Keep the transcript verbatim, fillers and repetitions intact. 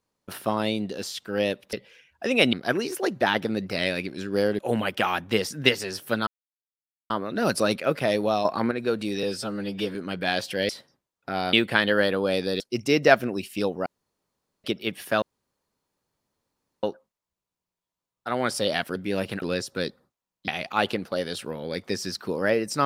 find a script. I think I knew, at least like back in the day, like it was rare to, oh my God, this, this is phenomenal. No, it's like, okay, well, I'm going to go do this. I'm going to give it my best, right? Uh, knew kind of right away that it, it did definitely feel right. It, it felt, I don't want to say effort, be like an list, but yeah, I can play this role. Like, this is cool, right? It's not